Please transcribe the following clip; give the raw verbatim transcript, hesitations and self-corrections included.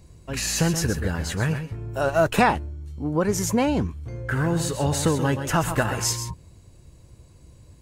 Like sensitive guys, right? Uh, a cat. What is his name? Girls also like tough guys.